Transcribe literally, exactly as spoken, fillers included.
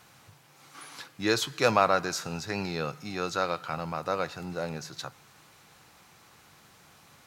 예수께 말하되 선생이여 이 여자가 간음하다가 현장에서 잡